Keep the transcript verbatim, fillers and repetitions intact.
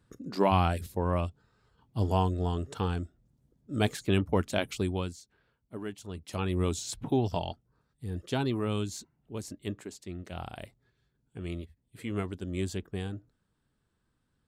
dry for a, a long, long time. Mexican Imports actually was originally Johnny Rose's pool hall. And Johnny Rose was an interesting guy. I mean, if you remember The Music Man,